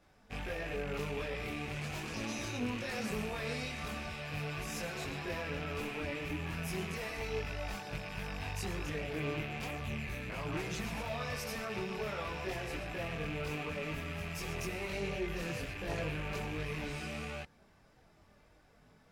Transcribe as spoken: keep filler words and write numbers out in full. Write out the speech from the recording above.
Better way. Mm, there's a way. Such a better way. Today. Today. Now raise your voice, tell the world there's a better way. Today there's a better way.